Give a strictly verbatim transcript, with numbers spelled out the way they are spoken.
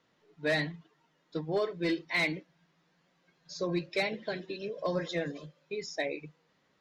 when the war will end so we can continue our journey, he sighed.